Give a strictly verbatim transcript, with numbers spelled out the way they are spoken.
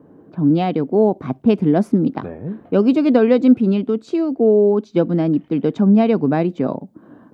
정리하려고 밭에 들렀습니다. 네. 여기저기 널려진 비닐도 치우고 지저분한 잎들도 정리하려고 말이죠.